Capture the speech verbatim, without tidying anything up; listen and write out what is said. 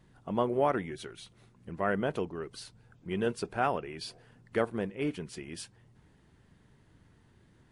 among water users, environmental groups, municipalities, government agencies,